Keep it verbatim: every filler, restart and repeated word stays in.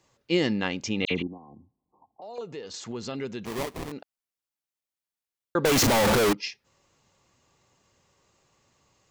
in nineteen eighty-nine. All of this was under the direction of baseball coach